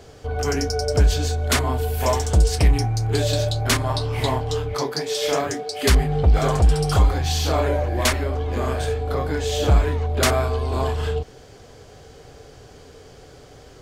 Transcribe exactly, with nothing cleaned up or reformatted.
Pretty bitches in my phone, skinny bitches in my home. Cocaine shawty, give me down. Cocaine shawty, why you lunch? Cocaine shawty, die alone.